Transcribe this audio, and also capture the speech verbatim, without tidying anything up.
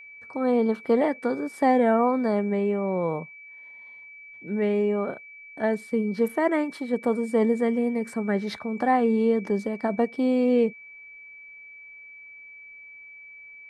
com ele, porque ele é todo serião, né? Meio, meio assim, diferente de todos eles ali, né? Que são mais descontraídos. E acaba que